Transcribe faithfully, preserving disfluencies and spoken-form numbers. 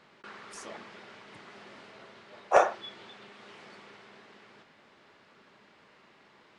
Все.